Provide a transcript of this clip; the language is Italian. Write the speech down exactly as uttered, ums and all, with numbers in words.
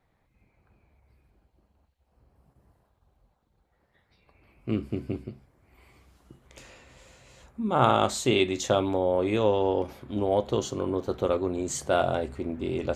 Ma sì, diciamo, io nuoto, sono un nuotatore agonista e quindi la